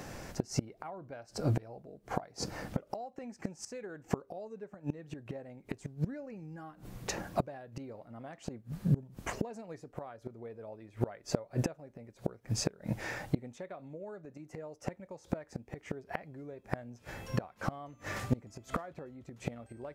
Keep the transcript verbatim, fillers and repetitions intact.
to see our best available price. But all things considered, for all the different nibs you're getting, it's really not a bad deal, and I'm actually pleasantly surprised with the way that all these write, so I definitely think it's worth considering. You can check out more of the details, technical specs, and pictures at goulet pens dot com, and you can subscribe to our YouTube channel if you'd like